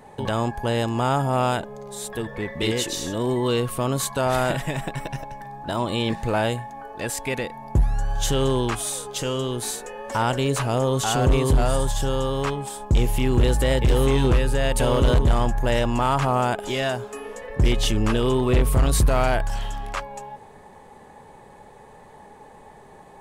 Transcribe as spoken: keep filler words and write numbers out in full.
Don't play in my heart, stupid bitch. bitch. You knew it from the start. Don't even play. Let's get it. Choose, choose. All these hoes choose. All these hoes choose. If you is that dude, if you is that told dude. her don't play in my heart. Yeah, bitch, you knew it from the start.